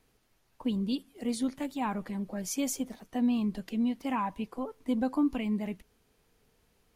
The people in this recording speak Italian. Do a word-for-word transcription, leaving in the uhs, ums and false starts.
Quindi risulta chiaro che un qualsiasi trattamento chemioterapico debba comprendere